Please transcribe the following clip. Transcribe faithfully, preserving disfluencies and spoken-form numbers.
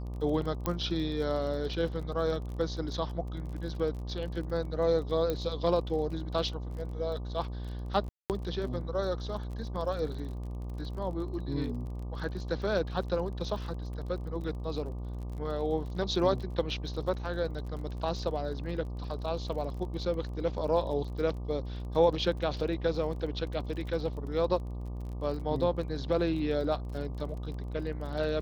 وما تكونش شايف ان رايك بس اللي صح. ممكن بنسبه تسعين في المية ان رايك غلط ونسبه عشرة في المية ان رايك صح. حتى لو انت شايف ان رايك صح تسمع راي الغير، تسمعه بيقول ايه وهتستفاد. حتى لو انت صح هتستفاد من وجهه نظره، وفي نفس الوقت انت مش مستفاد حاجه انك لما تتعصب على زميلك تتعصب على اخوك بسبب اختلاف اراء او اختلاف هو بيشجع فريق كذا وانت بتشجع فريق كذا في الرياضه. فالموضوع بالنسبه لي لا، انت ممكن تتكلم معاه